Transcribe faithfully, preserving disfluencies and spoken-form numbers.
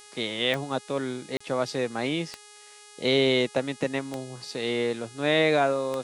que es un atol hecho a base de maíz. Eh, también tenemos eh, los nuegados,